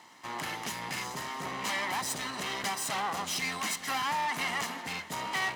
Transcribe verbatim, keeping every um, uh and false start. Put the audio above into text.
Where I stood, I saw she was crying, and